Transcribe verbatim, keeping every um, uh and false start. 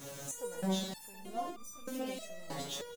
Questo match. No? Match.